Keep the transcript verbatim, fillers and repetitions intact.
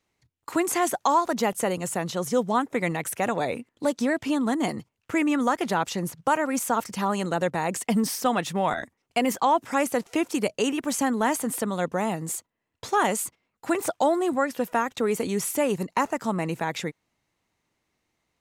Quince has all the jet-setting essentials you'll want for your next getaway, like European linen, premium luggage options, buttery soft Italian leather bags, and so much more. And is all priced at fifty to eighty percent less than similar brands. Plus, Quince only works with factories that use safe and ethical manufacturing.